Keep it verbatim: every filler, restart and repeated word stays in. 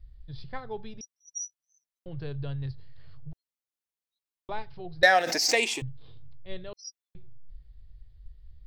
The Chicago P D to have done this. Black folks down at the station, and